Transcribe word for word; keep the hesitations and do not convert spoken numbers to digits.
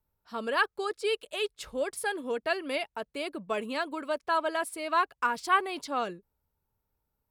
हमरा कोच्चिक एहि छोट सन होटलमे एतेक बढ़िया गुणवत्तावला सेवाक आशा नहि छल!